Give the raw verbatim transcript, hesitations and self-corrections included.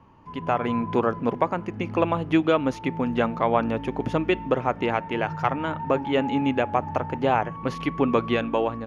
Kita ring turret merupakan titik lemah juga meskipun jangkauannya cukup sempit. Berhati-hatilah karena bagian ini dapat terkejar. Meskipun bagian bawahnya